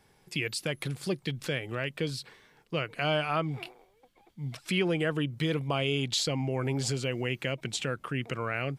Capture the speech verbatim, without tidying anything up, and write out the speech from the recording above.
It's that conflicted thing, right? Because, look, I, I'm feeling every bit of my age some mornings as I wake up and start creeping around.